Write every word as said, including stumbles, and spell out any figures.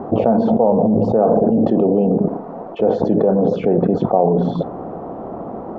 transformed himself into the wind just to demonstrate his powers.